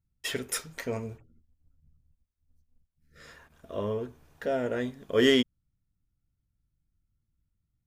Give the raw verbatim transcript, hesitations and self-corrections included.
¿Cierto? ¿Qué onda? Oh, caray. Oye,